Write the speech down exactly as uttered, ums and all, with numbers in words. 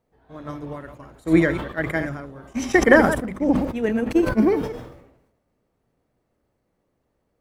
one on the water clock. So we already, already kind of know how it works. You should check it out. It's pretty cool. You and Mookie? Mm-hmm.